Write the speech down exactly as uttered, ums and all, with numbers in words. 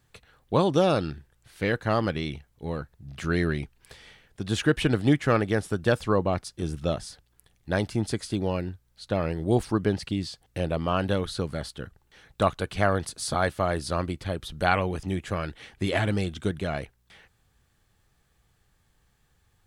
Well done, fair comedy, or dreary. The description of Neutron Against the Death Robots is thus. nineteen sixty-one, starring Wolf Rubinsky's and Armando Sylvester. Doctor Carrant's sci-fi zombie types battle with Neutron, the Atom Age good guy.